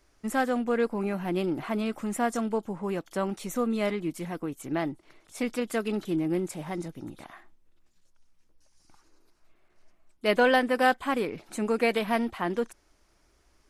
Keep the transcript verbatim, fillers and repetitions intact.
군사정보를 공유하는 한일 군사정보보호협정 지소미아를 유지하고 있지만 실질적인 기능은 제한적입니다. 네덜란드가 팔 일 중국에 대한 반도체